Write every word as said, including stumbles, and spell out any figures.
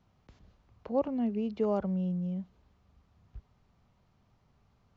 порно видео армении